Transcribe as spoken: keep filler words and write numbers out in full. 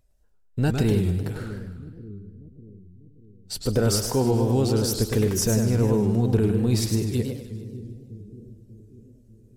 На тренингах. С подросткового возраста коллекционировал мудрые мысли и